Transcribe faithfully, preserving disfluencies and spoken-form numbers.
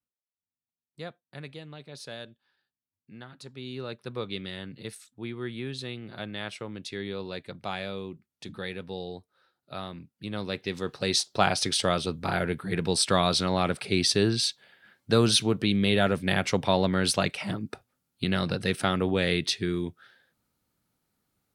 Yep. And again, like I said, not to be like the boogeyman, if we were using a natural material like a biodegradable, um, you know, like they've replaced plastic straws with biodegradable straws in a lot of cases, those would be made out of natural polymers like hemp, you know, that they found a way to